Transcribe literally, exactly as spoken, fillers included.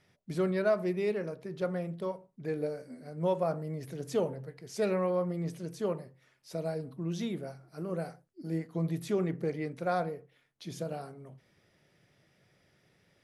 Bisognerà vedere l'atteggiamento della nuova amministrazione, perché se la nuova amministrazione sarà inclusiva, allora le condizioni per rientrare ci saranno.